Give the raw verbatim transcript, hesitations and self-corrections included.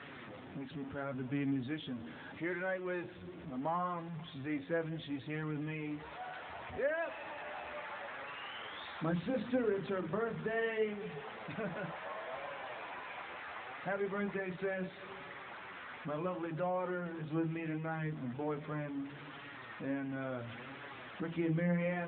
Makes me proud to be a musician. Here tonight with my mom. She's eighty-seven. She's here with me. Yep. My sister, it's her birthday. Happy birthday, sis. My lovely daughter is with me tonight, my boyfriend, and uh, Ricky and Marianne.